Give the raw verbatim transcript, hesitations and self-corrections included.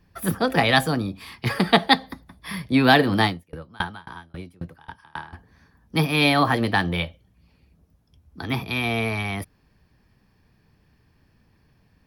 活動とか偉そうに言うあれでもないんですけど、まあまあ、あの、YouTube とか、ね、えー、を始めたんで、まあね、えー、